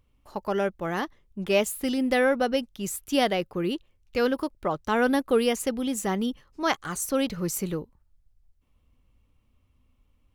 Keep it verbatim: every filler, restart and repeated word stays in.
সকলৰ পৰা গেছ চিলিণ্ডাৰৰ বাবে কিস্তি আদায় কৰি তেওঁলোকক প্ৰতাৰণা কৰি আছে বুলি জানি মই আচৰিত হৈছিলোঁ।